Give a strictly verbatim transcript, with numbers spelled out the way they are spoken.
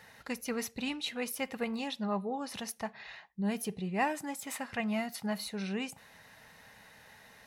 и восприимчивость этого нежного возраста, но эти привязанности сохраняются на всю жизнь.